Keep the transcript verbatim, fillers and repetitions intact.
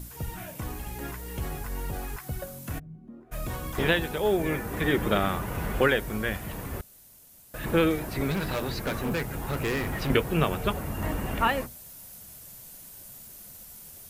인사해주세요. 오, 오늘 되게 예쁘다. 원래 예쁜데. 그, 지금 현재 다섯 시까지인데 급하게 지금 몇 분 남았죠? 아니